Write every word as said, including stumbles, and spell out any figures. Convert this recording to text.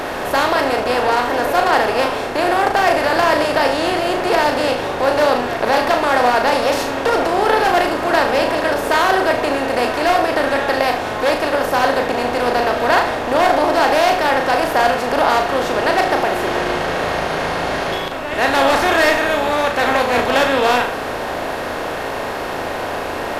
ಸಾಮಾನ್ಯರಿಗೆ, ವಾಹನ ಸವಾರರಿಗೆ ನೀವು ನೋಡ್ತಾ ಇದ್ದೀರಲ್ಲ, ಅಲ್ಲಿ ಈಗ ಈ ರೀತಿಯಾಗಿ ಒಂದು ವೆಲ್ಕಮ್ ಮಾಡುವಾಗ ಎಷ್ಟು ದೂರದವರೆಗೂ ಕೂಡ ವೆಹಿಕಲ್ಗಳು ಸಾಲುಗಟ್ಟಿ ನಿಂತಿದೆ. ಕಿಲೋಮೀಟರ್ ಗಟ್ಟಲೆ ವೆಹಿಕಲ್ಗಳು ಸಾಲುಗಟ್ಟಿ ನಿಂತಿರುವುದನ್ನು ಕೂಡ ನೋಡಬಹುದು. ಅದೇ ಕಾರಣಕ್ಕಾಗಿ ಸಾರ್ವಜನಿಕರು ಆಕ್ರೋಶವನ್ನ ವ್ಯಕ್ತಪಡಿಸಿದ್ದಾರೆ. ನನ್ನ ಹೊಸರು ರೈತರು ತಗೊಂಡೋಗ್ತಾರೆ ಗುಲಾಬಿ ಹೂವ.